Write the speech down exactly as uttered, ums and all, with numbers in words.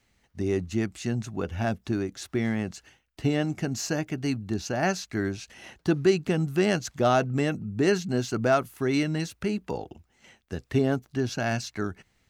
The Egyptians would have to experience ten consecutive disasters to be convinced God meant business about freeing His people. The tenth disaster